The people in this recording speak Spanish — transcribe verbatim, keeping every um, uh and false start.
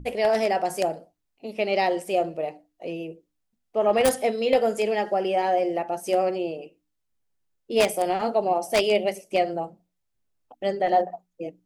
se creó desde la pasión, en general, siempre. Y por lo menos en mí lo considero una cualidad de la pasión y, y eso, ¿no? Como seguir resistiendo frente a la adversidad.